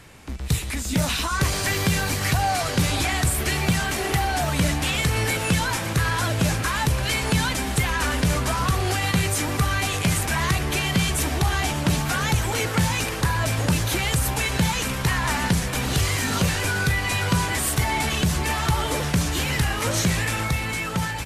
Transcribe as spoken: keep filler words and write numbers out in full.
Cause you're hot and you're cold, you're yes then you're no, you're in then you're out, you're up then you're down, you're wrong when it's right, it's black and it's white. We fight, we break up, we kiss, we make up. You, you don't really wanna stay, no. You, you don't really wanna